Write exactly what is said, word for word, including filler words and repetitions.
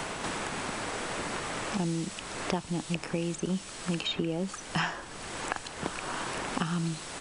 I'm definitely crazy, like she is. um,